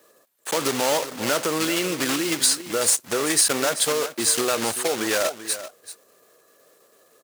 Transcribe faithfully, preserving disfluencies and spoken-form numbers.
Furthermore, Nathan Lean believes that there is a natural Islamophobia.